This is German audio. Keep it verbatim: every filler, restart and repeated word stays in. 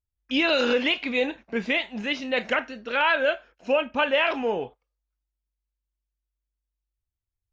Ihre Reliquien befinden sich in der Kathedrale von Palermo.